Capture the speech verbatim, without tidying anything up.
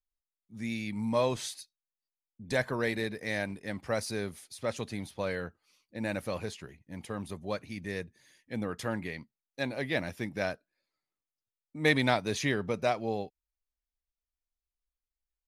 the most decorated and impressive special teams player in N F L history in terms of what he did in the return game. And again, I think that maybe not this year, but that will